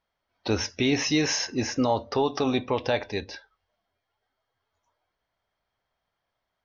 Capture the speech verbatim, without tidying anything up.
The species is now totally protected.